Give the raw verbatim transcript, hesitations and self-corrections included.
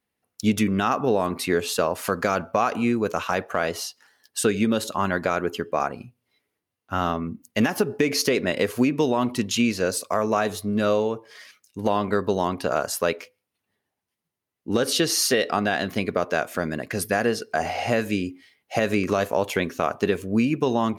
You do not belong to yourself, for God bought you with a high price, so you must honor God with your body. Um, and that's a big statement. If we belong to Jesus, our lives no longer belong to us. Like, let's just sit on that and think about that for a minute, because that is a heavy, heavy life-altering thought, that if we belong